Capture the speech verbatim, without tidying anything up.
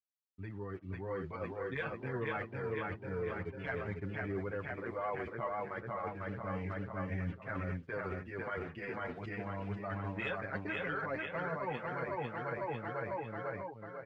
Leroy, Leroy, but Leroy, yeah, they were like, they were like, they were like the captain committee or whatever. They were always talking like, talking like, talking like, talking and kind of tell us, give Mike, give Mike, what's going on, what's going on. I guess it was like, oh, oh, oh, oh, oh, oh, oh, oh, oh, oh.